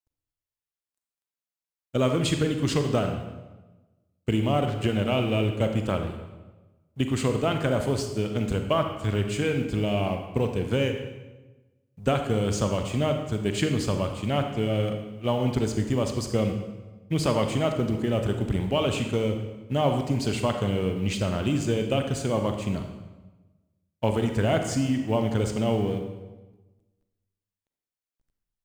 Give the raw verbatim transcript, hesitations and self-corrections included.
Îl avem și pe Nicușor Dan, primar general al capitalei. Nicușor Dan, care a fost întrebat recent la ProTV dacă s-a vaccinat, de ce nu s-a vaccinat. La momentul respectiv a spus că nu s-a vaccinat pentru că el a trecut prin boală și că n-a avut timp să-și facă niște analize, dar că se va vaccina. Au venit reacții, oameni care spuneau